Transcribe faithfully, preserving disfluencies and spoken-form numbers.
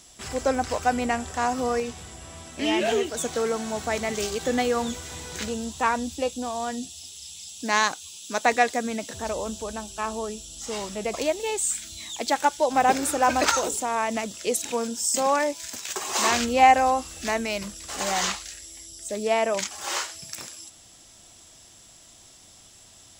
putol na po kami ng kahoy. Ayan, dahil po sa tulong mo finally. Ito na yung naging conflict noon na matagal kami nagkakaroon po ng kahoy. So, nadag ayan guys. At saka po, maraming salamat po sa nag-sponsor ng yero namin. Ayan. Sa yero.